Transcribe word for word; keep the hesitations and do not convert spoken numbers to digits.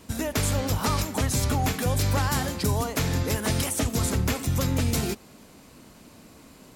Little hungry schoolgirl's pride and joy, and I guess it was enough for me.